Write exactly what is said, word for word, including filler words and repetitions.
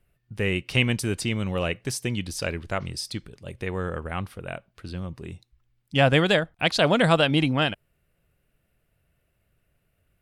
they came into the team and were like, this thing you decided without me is stupid. Like they were around for that, presumably. Yeah, they were there. Actually, I wonder how that meeting went.